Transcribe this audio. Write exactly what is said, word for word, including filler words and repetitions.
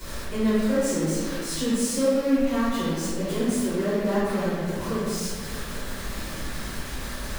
In their places stood silvery patches against the red background of the cliffs.